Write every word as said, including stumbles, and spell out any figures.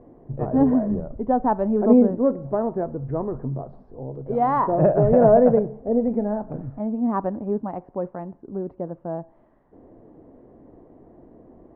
By the way. Yeah. It does happen. He was I mean, also look, it's Spinal Tap. The drummer combusts all the time. Yeah. So, so you know, anything, anything can happen. Anything can happen. He was my ex-boyfriend. We were together for